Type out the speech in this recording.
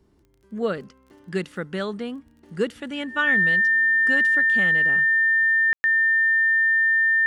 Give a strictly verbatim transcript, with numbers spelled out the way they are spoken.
Wood, good for building, good for the environment, good for Canada.